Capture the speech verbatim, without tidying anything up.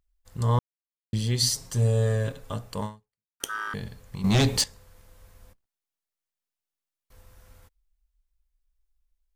Non, juste... Euh, attends... Une minute.